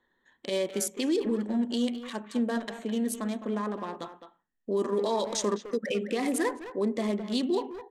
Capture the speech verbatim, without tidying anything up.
آه تستوي، ونقوم ايه حاطين بقى مقفلين الصينيه كلها على بعضها، والرقاق شوربته بقت جاهزه، وانت هتجيبه